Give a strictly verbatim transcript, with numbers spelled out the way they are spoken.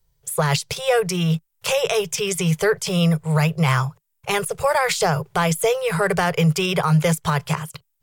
slash P O D K A T Z thirteen right now and support our show by saying you heard about Indeed on this podcast.